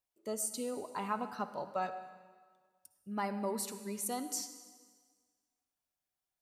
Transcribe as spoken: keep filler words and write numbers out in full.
this too. I have a couple, but my most recent